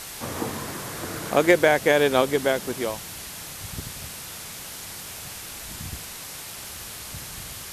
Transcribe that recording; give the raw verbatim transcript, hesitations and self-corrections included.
I'll get back at it and I'll get back with y'all.